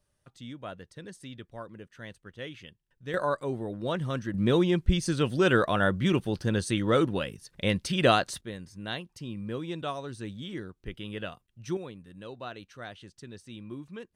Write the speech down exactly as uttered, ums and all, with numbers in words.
Brought to you by the Tennessee Department of Transportation. There are over one hundred million pieces of litter on our beautiful Tennessee roadways, and T DOT spends nineteen million dollars a year picking it up. Join the Nobody Trashes Tennessee movement